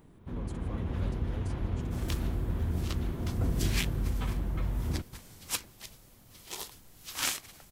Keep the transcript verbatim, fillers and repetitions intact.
wants to find a better place in which to